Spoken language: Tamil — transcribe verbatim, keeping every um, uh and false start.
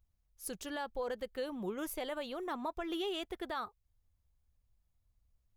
சுற்றுலா போறதுக்கு முழு செலவையும் நம்ம பள்ளியே ஏத்துக்குதாம்.